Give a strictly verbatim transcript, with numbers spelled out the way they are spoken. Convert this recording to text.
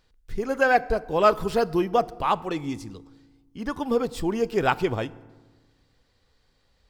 ফেলে দেওয়া একটা কলার খোসায় দৈবাত পা পড়ে গিয়েছিল। এরকম ভাবে ছড়িয়ে কে রাখে ভাই?